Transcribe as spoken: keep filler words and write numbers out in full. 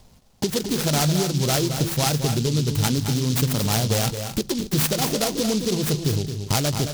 कुफर की खराबी और बुराई कुफार के दिलों में बिठाने के लिए उनसे फरमाया गया कि तुम किस तरह खुदा के मुनकिर हो सकते हो, हालांकि